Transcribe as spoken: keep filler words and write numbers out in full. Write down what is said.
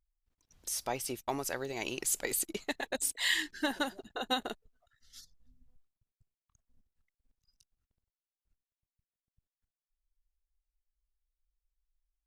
Spicy. Almost everything I eat is spicy.